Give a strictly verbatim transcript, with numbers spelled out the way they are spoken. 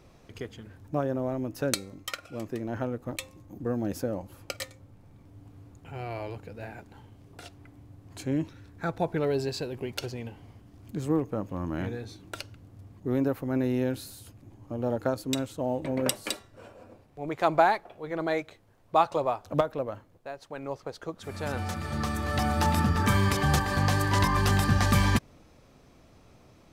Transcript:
The kitchen. No, you know what, I'm going to tell you one thing, and I had to burn myself. Oh, look at that. See? How popular is this at the Greek Cuisine? It's really popular, man. It is. We've been there for many years. A lot of customers, all, always. When we come back, we're going to make baklava. A baklava. That's when Northwest Cooks returns.